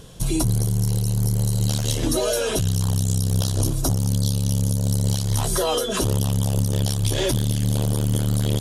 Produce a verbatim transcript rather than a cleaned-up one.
I got it.